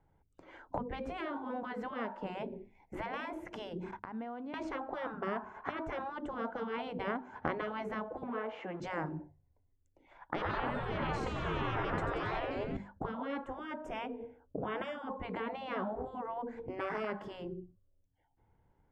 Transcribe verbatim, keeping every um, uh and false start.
Kupitia uongozi wake, Zelensky ameonyesha kwamba hata mtu wa kawaida anaweza kuwa shujaa. Ameonyesha kwa watu wote wanaopigania uhuru na haki.